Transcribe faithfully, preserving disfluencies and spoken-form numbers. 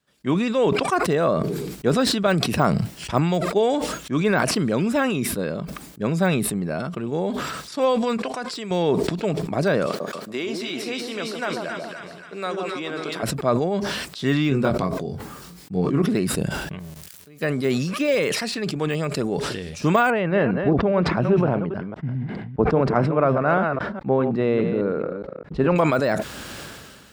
여기도 똑같아요. 여섯 시 반 기상, 밥 먹고 여기는 아침 명상이 있어요. 명상이 있습니다. 그리고 수업은 똑같이 뭐 보통 맞아요. 네 시, 세 시면 끝납니다. 끝나고 뒤에는 또 자습하고 질의응답 받고 뭐 이렇게 돼 있어요. 그러니까 이제 이게 사실은 기본적인 형태고 네. 주말에는 보통은 자습을 합니다. 보통은 자습을 하거나 뭐 이제 그 재정반마다 약